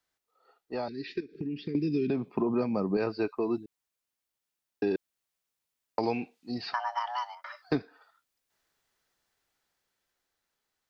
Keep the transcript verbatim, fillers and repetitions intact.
Yani işte kurumsalda da öyle bir problem var. Beyaz yaka olunca alım insan